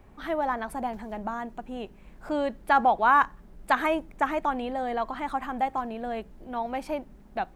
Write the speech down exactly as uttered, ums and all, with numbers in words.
ให้เวลานักแสดงทางการบ้านป่ะพี่คือจะบอกว่าจะให้จะให้ตอนนี้เลยแล้วก็ให้เขาทำได้ตอนนี้เลยน้องไม่ใช่แบบ